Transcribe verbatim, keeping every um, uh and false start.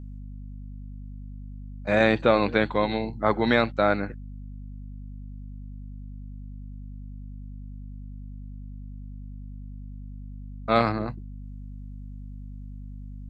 É, então não tem como argumentar, né? Aham.